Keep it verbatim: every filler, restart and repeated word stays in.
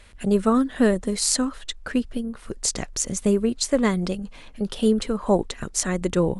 and Yvonne heard those soft, creeping footsteps as they reached the landing and came to a halt outside the door.